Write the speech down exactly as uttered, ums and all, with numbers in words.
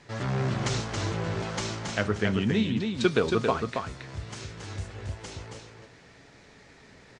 Everything, Everything you, need you need to build, to a, build bike. a bike.